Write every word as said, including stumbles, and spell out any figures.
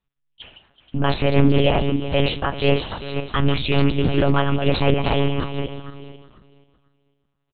Va ser enviat pels papes a nacions diplomant amb les aires.